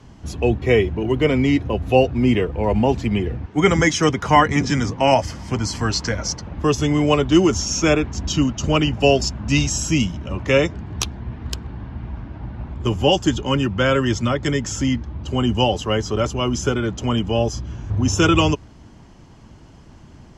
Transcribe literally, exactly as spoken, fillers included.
it's okay, but we're gonna need a voltmeter or a multimeter. We're gonna make sure the car engine is off for this first test. First thing we wanna do is set it to twenty volts D C, okay? The voltage on your battery is not gonna exceed twenty volts, right? So that's why we set it at twenty volts. We set it on the